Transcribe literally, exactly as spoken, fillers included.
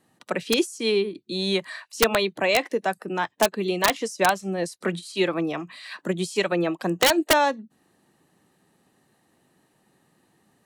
профессии, и все мои проекты так, на, так или иначе связаны с продюсированием. Продюсированием контента,